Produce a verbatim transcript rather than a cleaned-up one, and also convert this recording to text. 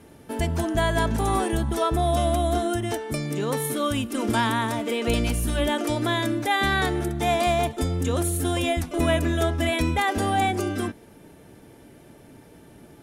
Fecundada por tu amor, yo soy tu madre, Venezuela comandante. Yo soy el pueblo prendado en tu